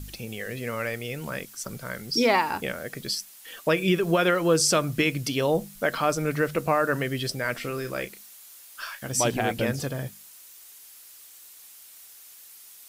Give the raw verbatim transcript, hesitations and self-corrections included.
fifteen years, you know what I mean? Like sometimes, yeah, you know, it could just like either whether it was some big deal that caused them to drift apart, or maybe just naturally like I gotta see Life you happens. again today.